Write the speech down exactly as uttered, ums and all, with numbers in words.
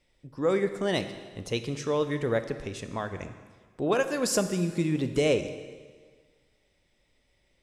Grow your clinic and take control of your direct-to-patient marketing. But what if there was something you could do today